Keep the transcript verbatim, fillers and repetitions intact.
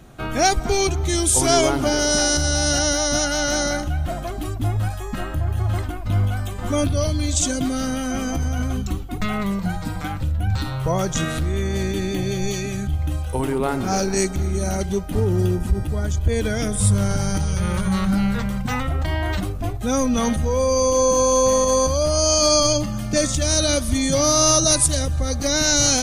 É porque o samba mandou me chamar. Pode ver a alegria do povo com a esperança. Não, não vou deixar a viola se apagar.